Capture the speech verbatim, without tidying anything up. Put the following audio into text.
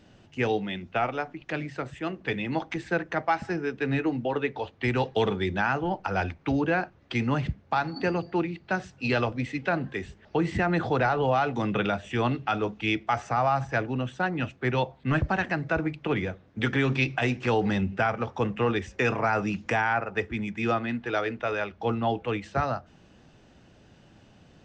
que aumentar la fiscalización, tenemos que ser capaces de tener un borde costero ordenado a la altura que no espante a los turistas y a los visitantes. Hoy se ha mejorado algo en relación a lo que pasaba hace algunos años, pero no es para cantar victoria. Yo creo que hay que aumentar los controles, erradicar definitivamente la venta de alcohol no autorizada.